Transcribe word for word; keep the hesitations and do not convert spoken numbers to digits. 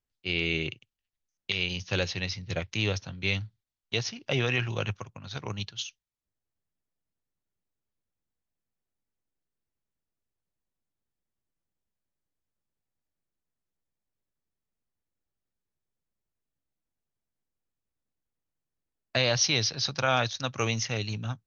eh, eh, instalaciones interactivas también. Y así hay varios lugares por conocer bonitos. Eh, así es, es otra, es una provincia de Lima.